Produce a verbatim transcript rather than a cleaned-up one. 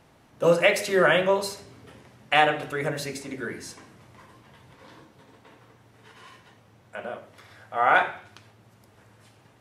Those exterior angles add up to three hundred sixty degrees. I know. All right.